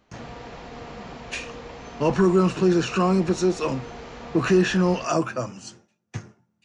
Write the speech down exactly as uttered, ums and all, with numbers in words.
All programs place a strong emphasis on vocational outcomes.